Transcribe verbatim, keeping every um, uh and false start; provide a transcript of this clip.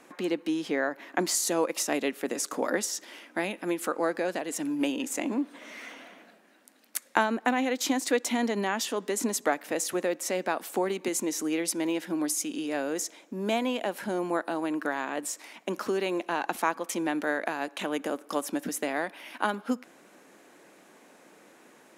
happy to be here. I'm so excited for this course, right? I mean, for Orgo, that is amazing. Um, and I had a chance to attend a Nashville business breakfast with, I'd say, about forty business leaders, many of whom were C E Os, many of whom were Owen grads, including uh, a faculty member, uh, Kelly Goldsmith was there, um, who